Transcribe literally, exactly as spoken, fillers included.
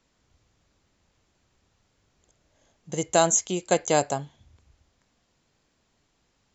британские котята